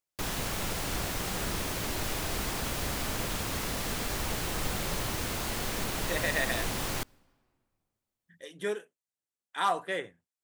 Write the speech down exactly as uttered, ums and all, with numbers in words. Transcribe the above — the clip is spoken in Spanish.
Yo... Ah, ok.